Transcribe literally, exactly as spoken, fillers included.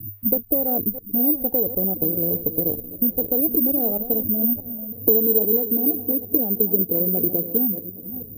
Doctora, me da un poco de pena pedirle esto, pero me importaría primero lavarse las manos, pero me lavé las manos justo antes de entrar en la habitación.